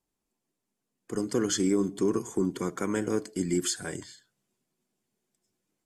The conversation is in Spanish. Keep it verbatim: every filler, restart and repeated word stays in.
Pronto lo siguió un tour junto a Kamelot y Liv Size.